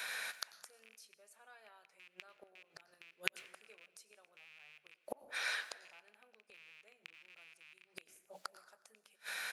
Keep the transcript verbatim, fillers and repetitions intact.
같은 집에 살아야 된다고 나는 원칙, 그게 원칙이라고 나는 알고 있고, 나는 한국에 있는데 누군가 이제 미국에 있어. 근데 같은 개